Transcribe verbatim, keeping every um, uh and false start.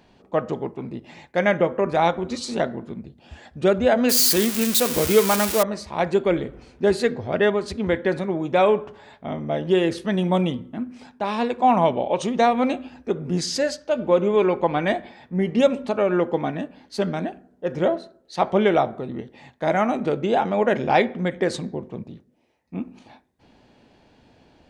खर्च करना डॉक्टर जहाँ कह से करुँच जदि आम से जिनस गरीब मानक आम साहाय्य कले जैसे घरे बसिक मेडिटेशन विदाउट ये एक्सपेंडिंग मनी ताहले कौन हम असुविधा हेनी तो विशेष तो गरीब लोक मैंने मीडियम स्तर लोक मैंने से माने एथर साफल्य लाभ करेंगे कारण जदि आम गोटे लाइट मेडिटेशन कर